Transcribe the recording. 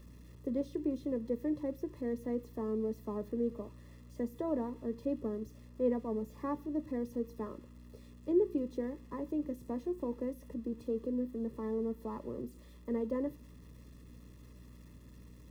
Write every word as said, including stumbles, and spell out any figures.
The distribution of different types of parasites found was far from equal. Cestoda, or tapeworms, made up almost half of the parasites found. In the future, I think a special focus could be taken within the phylum of flatworms and identify